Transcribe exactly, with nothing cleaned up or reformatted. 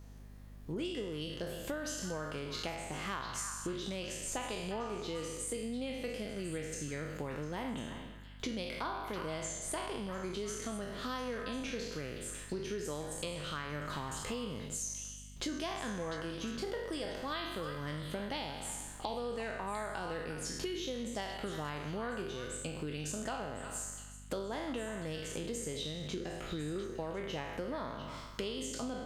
Legally, the first mortgage gets the house, which makes second mortgages significantly riskier for the lender. To make up for this, second mortgages come with higher interest rates, which results in higher cost payments. To get a mortgage, you typically apply for one from banks, although there are other institutions that provide mortgages, including some governments. The lender makes a decision to approve or reject the loan based on the